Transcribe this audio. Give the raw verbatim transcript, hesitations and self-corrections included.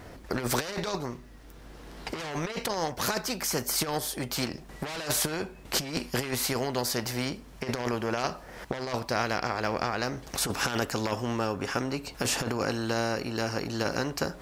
le vrai dogme, et en mettant en pratique cette science utile. Voilà ceux qui réussiront dans cette vie et dans l'au-delà. Wallahu ta'ala a'la wa a'lam. Subhanakallahumma wa bihamdik. Ashhadu an la ilaha illa anta.